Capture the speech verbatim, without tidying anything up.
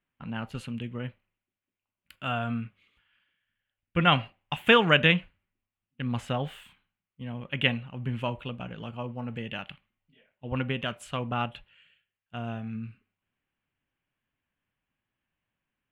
now to some degree. Um, but no, I feel ready in myself. You know, again, I've been vocal about it. Like, I want to be a dad. Yeah. I want to be a dad so bad. Um,